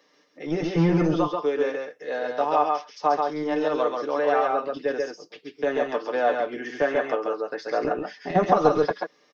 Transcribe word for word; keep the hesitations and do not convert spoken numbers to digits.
E yine şehirden uzak böyle e, daha sakin yerler var. Mesela oraya gideriz, piknik falan yaparız veya yürüyüş falan yaparız arkadaşlarla. En fazla